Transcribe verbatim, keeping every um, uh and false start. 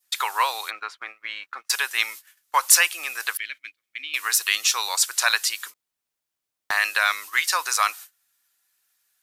role in this when we consider them partaking in the development of many residential hospitality and um, retail design